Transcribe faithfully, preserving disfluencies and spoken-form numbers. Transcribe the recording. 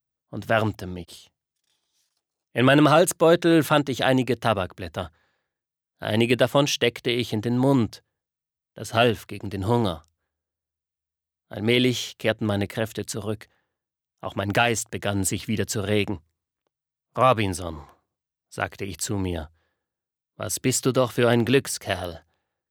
und wärmte mich. In meinem Halsbeutel fand ich einige Tabakblätter. Einige davon steckte ich in den Mund. Das half gegen den Hunger. Allmählich kehrten meine Kräfte zurück. Auch mein Geist begann sich wieder zu regen. »Robinson«, sagte ich zu mir, »was bist du doch für ein Glückskerl.